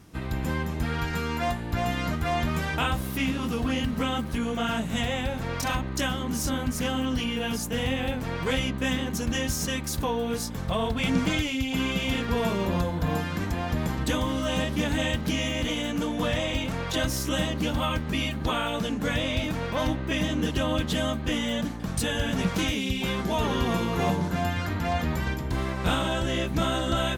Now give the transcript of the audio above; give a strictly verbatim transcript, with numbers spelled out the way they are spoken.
I feel the wind run through my hair. Top down, the sun's gonna lead us there. Ray-Bans and this six four's all we need. Whoa. Don't let your head get in the way. Just let your heart beat wild and brave. Open the door, jump in, turn the key. Whoa. I live my life